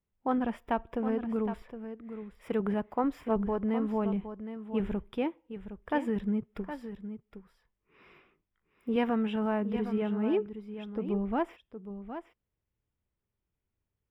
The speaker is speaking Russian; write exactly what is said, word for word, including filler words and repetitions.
Он растаптывает, Он груз, растаптывает груз с рюкзаком свободной рюкзаком воли, свободной воли и в руке, и в руке козырный туз. Козырный туз. Я вам желаю, друзья, Я вам желаю, мои, друзья чтобы мои, у вас, чтобы у вас